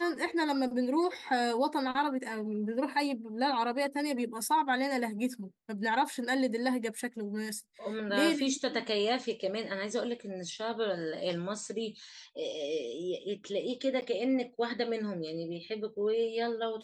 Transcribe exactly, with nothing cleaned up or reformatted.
احنا لما بنروح آه، وطن عربي او بنروح اي بلاد عربية تانية بيبقى صعب علينا لهجتهم، ما بنعرفش نقلد اللهجة بشكل مناسب. وما ليه؟ فيش تتكيفي كمان. انا عايزه اقول لك ان الشعب المصري آه، ي- تلاقيه كده كأنك واحده منهم، يعني بيحبك ويلا